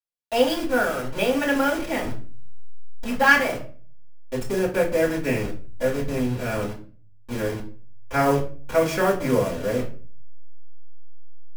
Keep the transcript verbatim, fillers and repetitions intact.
Anger. Name an emotion. You got it. It's going to affect everything. Everything, um, you know, how how sharp you are, right?